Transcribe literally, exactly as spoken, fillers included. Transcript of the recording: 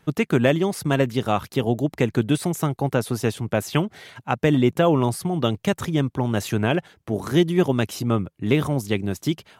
Notez que l'Alliance Maladies Rares, qui regroupe quelques deux cent cinquante associations de patients, appelle l'État au lancement d'un quatrième plan national pour réduire au maximum l'errance diagnostique